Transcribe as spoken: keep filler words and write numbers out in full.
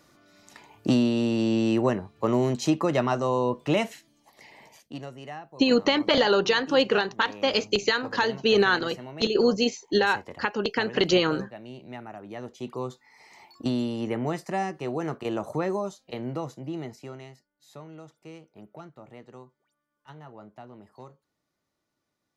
Y bueno, con un chico llamado Clef. Tiutempe la loĝantoj grandparte estis jam kalvinanoj. Ili uzis la katolikan preĝejon. Y demuestra que bueno que los juegos en dos dimensiones son los que en cuanto a retro han aguantado mejor